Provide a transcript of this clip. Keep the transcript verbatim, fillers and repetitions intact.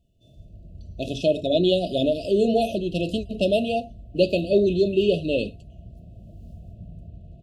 اخر شهر تمانية، يعني يوم واحد وتلاتين تمانية ده كان اول يوم ليا هناك.